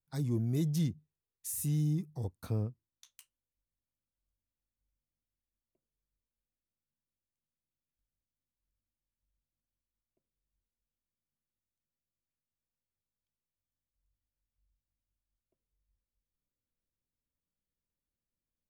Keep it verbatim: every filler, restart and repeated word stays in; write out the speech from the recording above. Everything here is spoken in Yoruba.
ayò méjì sí ọ̀kan.